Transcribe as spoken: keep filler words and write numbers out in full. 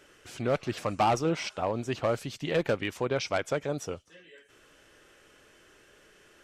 Nördlich von Basel stauen sich häufig die Lkw vor der Schweizer Grenze.